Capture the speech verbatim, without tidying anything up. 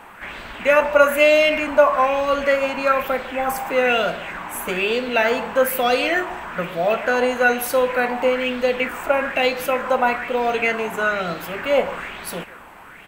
They are present in the all the area of atmosphere. Same like the soil, the water is also containing the different types of the microorganisms. Okay, so